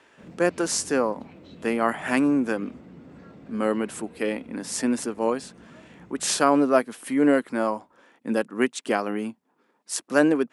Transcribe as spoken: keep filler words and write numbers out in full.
Better still, they are hanging them, murmured Fouquet in a sinister voice, which sounded like a funeral knell in that rich gallery, splendid with